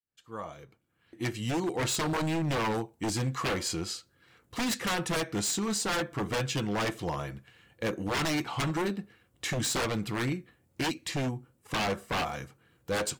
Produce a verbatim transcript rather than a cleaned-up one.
Subscribe. If you or someone you know is in crisis, please contact the Suicide Prevention Lifeline at one eight hundred two seven three eight two five five. That's